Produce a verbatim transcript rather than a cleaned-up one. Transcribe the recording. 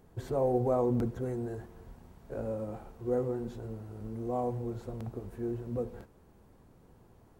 So well between the uh, reverence and love with some confusion, but